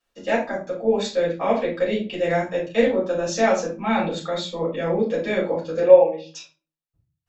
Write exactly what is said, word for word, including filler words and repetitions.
et jätkata koostööd Aafrika riikidega, et ergutada sealset majanduskasvu ja uute töökohtade loomist.